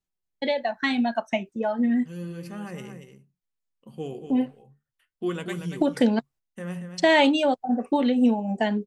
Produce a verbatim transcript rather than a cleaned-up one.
ไม่ได้แบบให้มากับไข่เจียวใช่ไหมเออใช่โอ้โหพูดแล้วก็หิวพูดถึงแล้วใช่ไหมใช่นี่ว่ากำลังจะพูดเลยหิวเหมือนกัน